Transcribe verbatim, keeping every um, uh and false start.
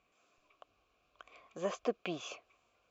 заступись